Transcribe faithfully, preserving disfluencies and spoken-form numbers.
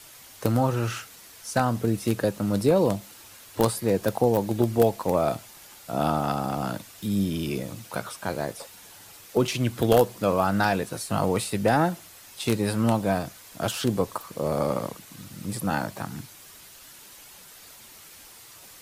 ты можешь сам прийти к этому делу после такого глубокого э, и, как сказать, очень плотного анализа самого себя, через много ошибок, э, не знаю, там,